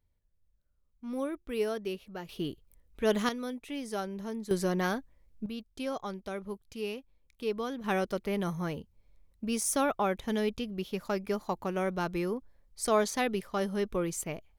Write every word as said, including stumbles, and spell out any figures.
মোৰ প্ৰিয় দেশবাসী, প্ৰধানমন্ত্ৰী জন ধন যোজনা বিত্তীয় অন্তৰ্ভুক্তিয়ে কেৱল ভাৰততে নহয়, বিশ্বৰ অৰ্থনৈতিক বিশেষজ্ঞসকলৰ বাবেও চৰ্চাৰ বিষয় হৈ পৰিছে।